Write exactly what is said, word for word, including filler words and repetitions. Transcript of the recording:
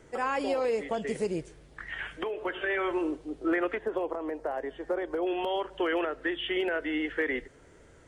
Febbraio e quanti feriti? Dunque, le notizie sono frammentarie, ci sarebbe un morto e una decina di feriti.